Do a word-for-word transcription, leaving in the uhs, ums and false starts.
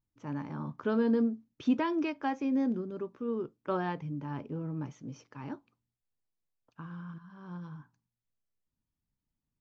잖아요. 그러면은 비단계까지는 눈으로 풀어야 된다. 요런 말씀이실까요? 아.